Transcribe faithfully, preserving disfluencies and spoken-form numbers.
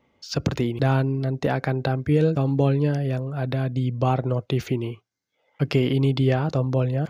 seperti ini. Dan nanti akan tampil tombolnya yang ada di bar notif ini. Oke, ini dia tombolnya.